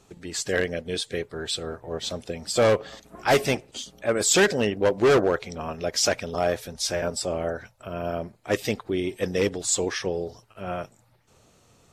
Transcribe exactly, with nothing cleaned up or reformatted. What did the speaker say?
be staring at newspapers or, or something. So I think I mean, certainly what we're working on, like Second Life and Sansar, um, I think we enable social uh,